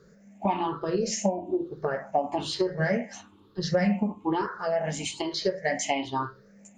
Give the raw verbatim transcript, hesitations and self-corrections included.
Quan el país fou ocupat pel Tercer Reich, es va incorporar a la resistència francesa.